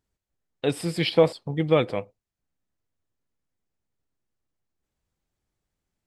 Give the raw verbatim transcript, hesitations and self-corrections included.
Es ist die Straße von Gibraltar.